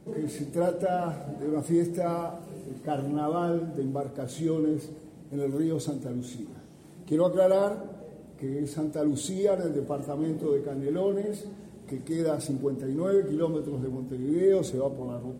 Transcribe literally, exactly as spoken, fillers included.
Que se trata de una fiesta, el carnaval de embarcaciones en el río Santa Lucía. Quiero aclarar que es Santa Lucía, en el departamento de Canelones, que queda a cincuenta y nueve kilómetros de Montevideo, se va por la ruta